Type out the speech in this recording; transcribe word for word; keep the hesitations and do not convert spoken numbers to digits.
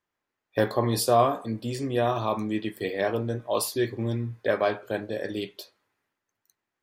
Herr Kommissar, in diesem Jahr haben wir die verheerenden Auswirkungen der Waldbrände erlebt.